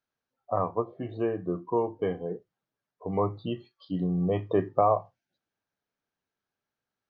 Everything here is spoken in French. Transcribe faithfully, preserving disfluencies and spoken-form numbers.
a refusé de coopérer au motif qu'il n'était pas